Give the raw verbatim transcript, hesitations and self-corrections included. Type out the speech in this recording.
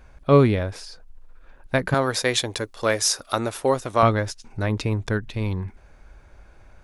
Oh, yes. That conversation took place on the fourth of August, nineteen thirteen.